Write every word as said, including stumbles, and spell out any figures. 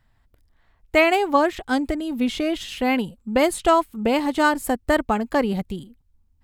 તેણે વર્ષ અંતની વિશેષ શ્રેણી બેસ્ટ ઓફ બે હજાર સત્તર પણ કરી હતી.